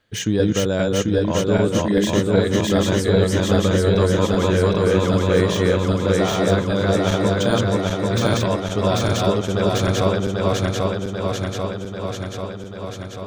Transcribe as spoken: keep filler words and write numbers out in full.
Süllyed bele, süllyed bele, süllyed bele, és nem az olyan hogy is értem az állásnak, és a csodálás, a csodálás, a csodálás, a csodálás, a csodálás, a csodálás, a csodálás,